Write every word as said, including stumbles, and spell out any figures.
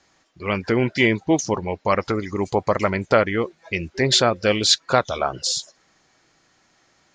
Durante un tiempo formó parte del grupo parlamentario Entesa dels Catalans.